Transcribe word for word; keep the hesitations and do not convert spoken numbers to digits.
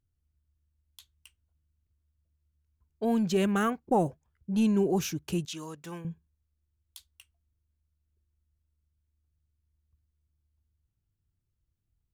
Oúnjẹ máa ń pọ̀ nínú oṣù kejì ọdún.